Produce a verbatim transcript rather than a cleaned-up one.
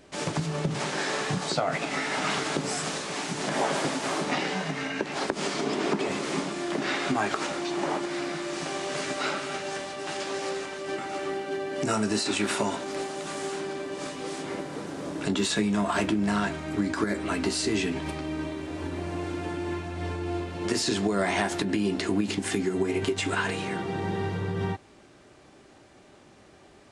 Sorry. Okay. Michael. None of this is your fault. And just so you know, I do not regret my decision. This is where I have to be until we can figure a way to get you out of here.